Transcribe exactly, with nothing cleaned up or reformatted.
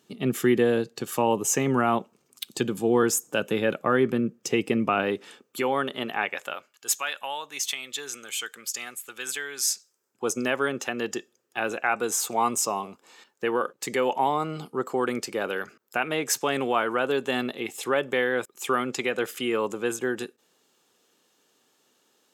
and Frida to follow the same route to Devors that they had already been taken by Bjorn and Agatha. Despite all of these changes in their circumstance, The Visitors was never intended as ABBA's swan song. They were to go on recording together. That may explain why, rather than a threadbare, thrown-together feel, The Visitors